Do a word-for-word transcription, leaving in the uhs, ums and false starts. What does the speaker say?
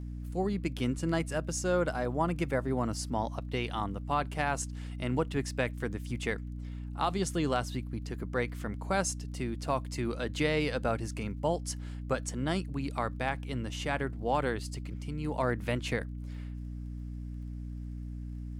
Before we begin tonight's episode, I want to give everyone a small update on the podcast and what to expect for the future. Obviously, last week we took a break from Quest to talk to Ajay about his game Bolt, but tonight we are back in the Shattered Waters to continue our adventure.